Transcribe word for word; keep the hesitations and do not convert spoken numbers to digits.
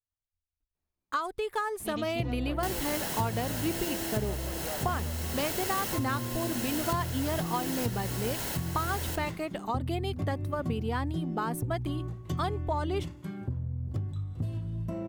આવતીકાલ સમયે ડિલિવર થયેલ ઓર્ડર રીપીટ કરો પણ બૈદ્યનાથ નાગપુર બિલવા ઇયર ઓઈલને બદલે પાંચ પેકેટ ઓર્ગેનિક તત્વ બિરયાની બાસમતી અનપોલિશ્ડ